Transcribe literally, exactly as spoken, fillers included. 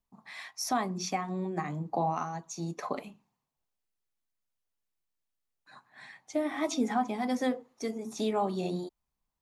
蒜香南瓜鸡腿，就是它其实超甜，它就是就是鸡肉腌一